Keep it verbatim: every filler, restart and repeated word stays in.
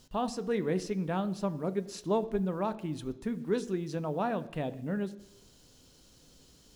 possibly racing down some rugged slope in the Rockies with two grizzlies and a wildcat in earnest.